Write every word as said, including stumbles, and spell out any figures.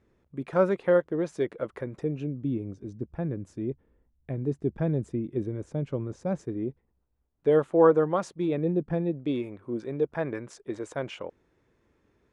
Because a characteristic of contingent beings is dependency, and this dependency is an essential necessity, therefore there must be an independent being whose independence is essential.